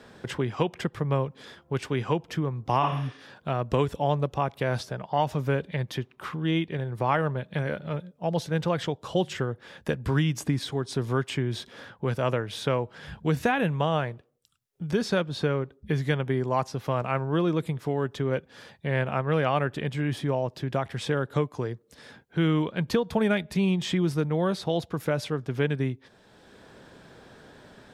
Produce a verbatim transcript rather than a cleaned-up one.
which we hope to promote, which we hope to embody uh, both on the podcast and off of it, and to create an environment and a, a, almost an intellectual culture that breeds these sorts of virtues with others. So with that in mind, this episode is going to be lots of fun. I'm really looking forward to it, and I'm really honored to introduce you all to Doctor Sarah Coakley, who until twenty nineteen, she was the Norris Hulse Professor of Divinity